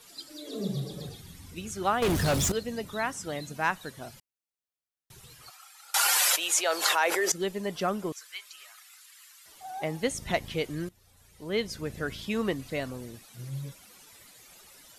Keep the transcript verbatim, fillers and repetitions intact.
These lion cubs live in the grasslands of Africa. These young tigers live in the jungles of India. And this pet kitten lives with her human family.